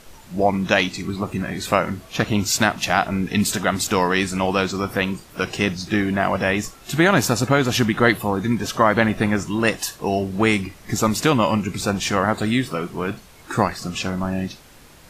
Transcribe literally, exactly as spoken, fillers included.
one date he was looking at his phone, checking Snapchat and Instagram stories and all those other things the kids do nowadays. To be honest, I suppose I should be grateful he didn't describe anything as lit or wig, because I'm still not one hundred percent sure how to use those words. Christ, I'm showing my age.